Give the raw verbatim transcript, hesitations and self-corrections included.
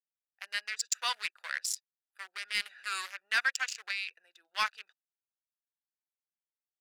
And then there's a twelve-week course for women who have never touched a weight and they do walking